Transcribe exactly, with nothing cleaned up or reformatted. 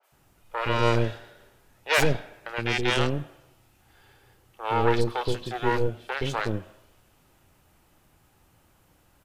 But, uh, yeah, yeah. And then, you know, we're always closer to the finish line.